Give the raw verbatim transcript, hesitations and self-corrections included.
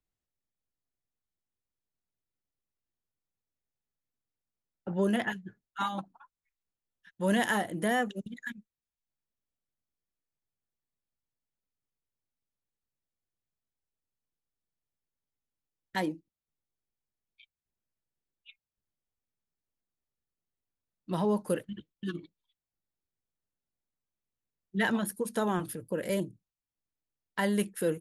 بناء اه بناء ده بناء. ايوه، ما هو القرآن. لا، مذكور طبعا في القرآن. قال لك في